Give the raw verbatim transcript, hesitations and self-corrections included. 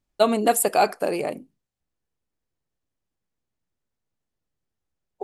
ضامن نفسك اكتر يعني.